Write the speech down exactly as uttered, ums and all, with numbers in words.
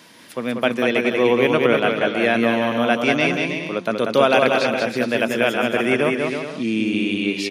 formen parte del equipo de gobierno, pero la alcaldía no, no la tienen, por lo tanto toda la representación de la ciudad la han perdido y